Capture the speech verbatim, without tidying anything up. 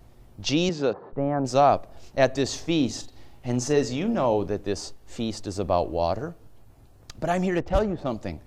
Jesus stands up at this feast and says, you know that this feast is about water, but I'm here to tell you something.